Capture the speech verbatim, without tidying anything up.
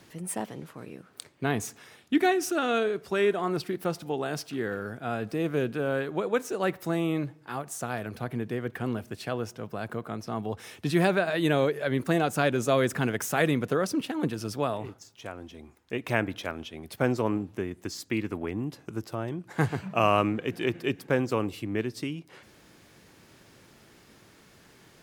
and seven for you. Nice. You guys uh, played on the Street Festival last year. Uh, David, uh, what, what's it like playing outside? I'm talking to David Cunliffe, the cellist of Black Oak Ensemble. Did you have, a, you know, I mean, playing outside is always kind of exciting, but there are some challenges as well. It's challenging. It can be challenging. It depends on the, the speed of the wind at the time. um, it, it, it depends on humidity.